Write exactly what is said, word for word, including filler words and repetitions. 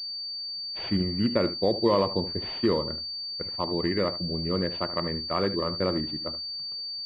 Si invita il popolo alla confessione, per favorire la comunione sacramentale durante la visita.